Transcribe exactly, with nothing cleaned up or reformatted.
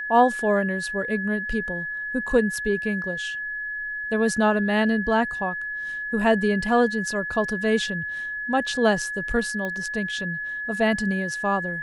All foreigners were ignorant people who couldn't speak English. There was not a man in Black Hawk who had the intelligence or cultivation, much less the personal distinction, of Antonia's father.